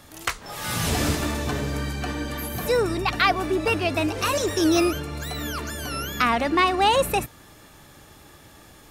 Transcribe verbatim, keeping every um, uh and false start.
Soon, I will be bigger than anything in... Out of my way, sis...